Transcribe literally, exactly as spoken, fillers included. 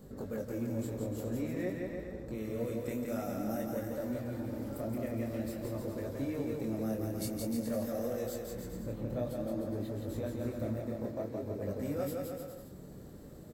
el cooperativismo se consolide, que hoy tenga más de cuarenta mil familias que en el sistema cooperativo, que tenga más de veinticinco mil trabajadores registrados en la Producción Social directamente por parte de cooperativas.